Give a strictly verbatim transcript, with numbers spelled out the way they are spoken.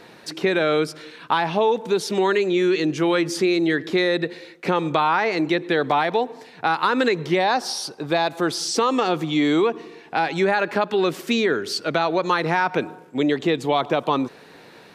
Kiddos, I hope this morning you enjoyed seeing your kid come by and get their Bible. Uh, I'm going to guess that for some of you, uh, you had a couple of fears about what might happen when your kids walked up on